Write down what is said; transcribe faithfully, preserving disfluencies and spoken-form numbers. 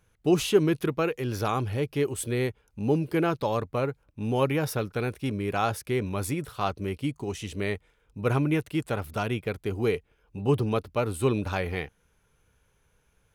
پشیامتر پر الزام ہے کہ اس نے ممکنہ طور پر موریہ سلطنت کی میراث کے مزید خاتمے کی کوشش میں برہمنیت کی طرفداری کرتے ہوئے بدھ مت پر ظلم ڈھائے ہیں۔